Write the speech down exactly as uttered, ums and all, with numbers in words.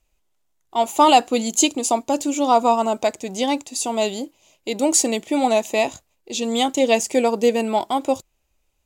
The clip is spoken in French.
Enfin, la politique ne semble pas toujours avoir un impact direct sur ma vie, et donc ce n'est plus mon affaire, et je ne m'y intéresse que lors d'événements importants.